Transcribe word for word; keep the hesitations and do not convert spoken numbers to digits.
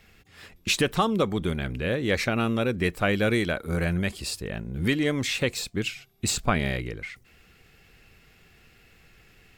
İşte tam da bu dönemde yaşananları detaylarıyla öğrenmek isteyen William Shakespeare İspanya'ya gelir.